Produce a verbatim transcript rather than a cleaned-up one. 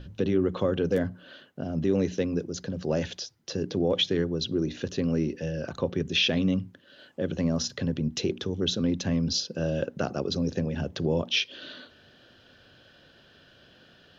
video recorder there. Um, the only thing that was kind of left to, to watch there was really fittingly uh, a copy of The Shining. Everything else had kind of been taped over so many times uh, that that was the only thing we had to watch.